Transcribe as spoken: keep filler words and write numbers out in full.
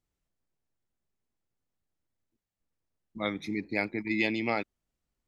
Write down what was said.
Ma ci metti anche degli animali?